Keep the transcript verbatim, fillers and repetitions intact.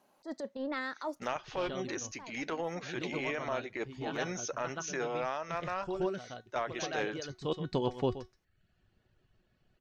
Nachfolgend ist die Gliederung für die ehemalige Provinz Antsiranana dargestellt.